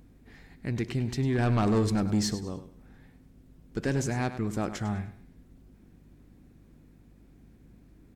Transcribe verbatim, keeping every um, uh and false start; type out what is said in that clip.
and to continue to have my lows not be so low. But that doesn't happen without trying.